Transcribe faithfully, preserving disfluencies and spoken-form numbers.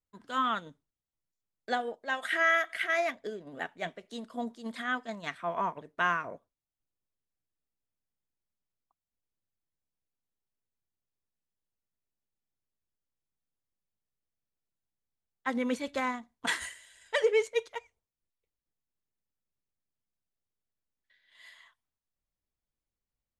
ก่อนเราเราค่าค่าอย่างอื่นแบบอย่างไปกินคงกินข้าวกันเนี่ยเขาออกหรือเปล่าอันนี้ไม่ใช่แกล้งอันนี้ไม่ใช่แกล้ง